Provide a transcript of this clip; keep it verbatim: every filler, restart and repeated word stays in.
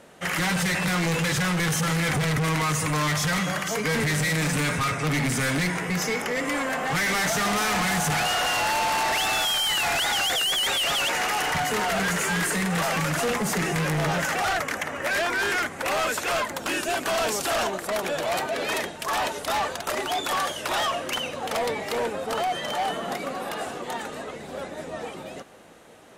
Gerçekten muhteşem bir sahne performansı bu akşam ve fiziğinizde farklı bir güzellik. Teşekkür ediyorum. Hayırlı akşamlar Manisa. Çok naziksiniz Sayın Başkanım. Çok teşekkür ederim. En büyük başkan bizim başkan. En büyük başkan bizim başkan.